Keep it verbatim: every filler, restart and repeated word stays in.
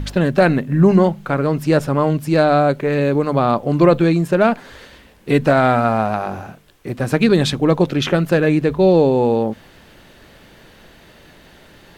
Aste honetan, luno, kargauntzia, zamauntziak, e, bueno, ba, ondoratu egin zela, eta, eta zakit, baina sekulako triskantza eragiteko